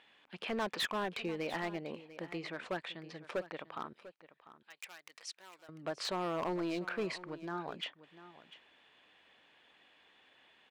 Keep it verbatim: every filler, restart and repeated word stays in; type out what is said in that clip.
I cannot describe to you the agony that these reflections inflicted upon me. I tried to dispel them, but sorrow only increased with knowledge.